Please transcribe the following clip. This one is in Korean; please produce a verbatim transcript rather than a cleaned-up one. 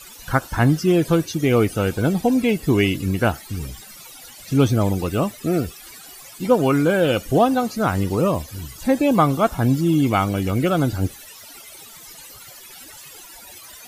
각 단지에 설치되어 있어야 되는 홈게이트웨이입니다. 음. 질럿이 나오는 거죠. 음. 이건 원래 보안 장치는 아니고요. 음. 세대망과 단지망을 연결하는 장치.